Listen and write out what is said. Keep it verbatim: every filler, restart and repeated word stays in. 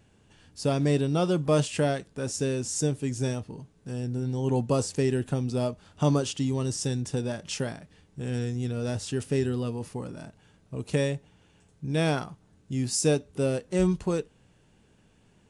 So I made another bus track that says synth example, and then the little bus fader comes up. How much do you want to send to that track? And you know, that's your fader level for that. Okay, now you set the input